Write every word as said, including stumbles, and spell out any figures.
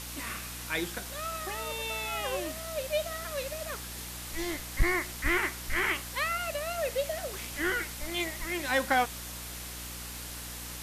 Aí os caras... Aí o cara...